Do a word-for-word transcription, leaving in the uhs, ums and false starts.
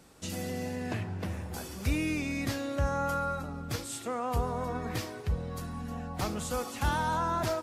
I need a love that's strong. I'm so tired of